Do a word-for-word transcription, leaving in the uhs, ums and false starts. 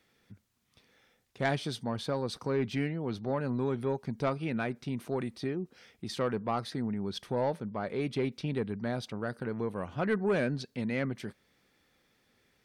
Cassius Marcellus Clay Junior was born in Louisville, Kentucky in nineteen forty-two. He started boxing when he was twelve, and by age eighteen had amassed a record of over one hundred wins in amateur.